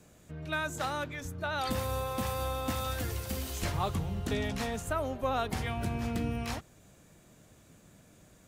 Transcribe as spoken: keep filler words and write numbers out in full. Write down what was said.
ఇట్లా సాగిస్తావో సాగుంటేనే సౌభాగ్యం.